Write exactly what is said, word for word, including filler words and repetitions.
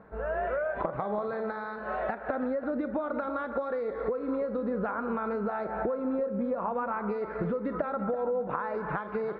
কথা বলে না? একটা মেয়ে যদি পর্দা না করে, ওই মেয়ে যদি জাহান্নামে যায়, ওই মেয়ের বিয়ে হওয়ার আগে যদি তার বড় ভাই থাকে,